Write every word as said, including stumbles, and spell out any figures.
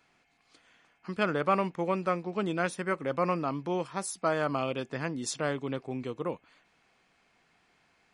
한편 레바논 보건당국은 이날 새벽 레바논 남부 하스바야 마을에 대한 이스라엘군의 공격으로